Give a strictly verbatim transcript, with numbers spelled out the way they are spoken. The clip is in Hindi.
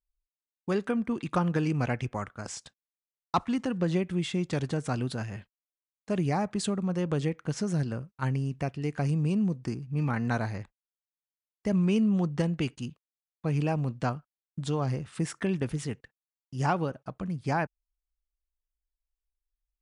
वेलकम टू इकॉन गली मराठी पॉडकास्ट. आपली तर बजेटविषयी चर्चा चालूच आहे. तर या एपिसोडमध्ये बजेट कसं झालं आणि त्यातले काही मेन मुद्दे मी मांडणार आहे. त्या मेन मुद्द्यांपैकी पहिला मुद्दा जो आहे फिस्कल डेफिसिट, ह्यावर आपण या